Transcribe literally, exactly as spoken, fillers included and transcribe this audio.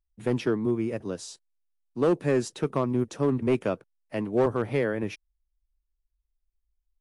adventure movie Atlas. Lopez took on new toned makeup and wore her hair in a